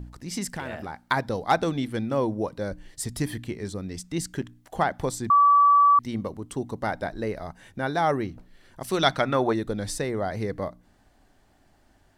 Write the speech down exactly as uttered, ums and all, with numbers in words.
This is kind yeah. of like adult. I don't even know what the certificate is on this. This could quite possibly be fifteen, but we'll talk about that later. Now, Lowry, I feel like I know what you're going to say right here, but